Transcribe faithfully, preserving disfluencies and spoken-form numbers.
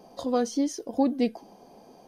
quatre-vingt-six route des Coux